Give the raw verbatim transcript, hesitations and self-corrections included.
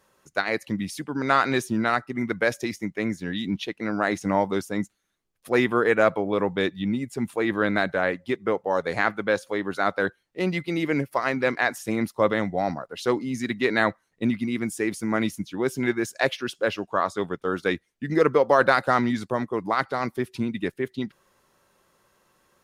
Diets can be super monotonous and you're not getting the best tasting things and you're eating chicken and rice and all those things. Flavor it up a little bit. You need some flavor in that diet. Get Built Bar. They have the best flavors out there, and you can even find them at Sam's Club and Walmart. They're so easy to get now, and you can even save some money since you're listening to this extra special crossover Thursday. You can go to built bar dot com and use the promo code locked on fifteen to get fifteen percent